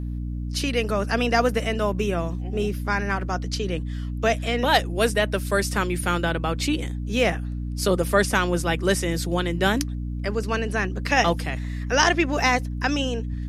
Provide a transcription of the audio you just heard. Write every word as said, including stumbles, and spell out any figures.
cheating goes, I mean, that was the end all be all, mm-hmm. me finding out about the cheating. But in, but was that the first time you found out about cheating? Yeah. So the first time was like, listen, it's one and done? It was one and done because okay. a lot of people ask, I mean,